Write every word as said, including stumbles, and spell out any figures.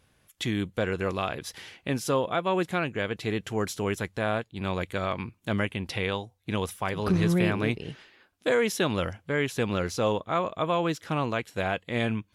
to better their lives. And so I've always kind of gravitated towards stories like that, you know, like um, American Tail, you know, with Fievel and his family. Movie. Very similar, very similar. So I, I've always kind of liked that. And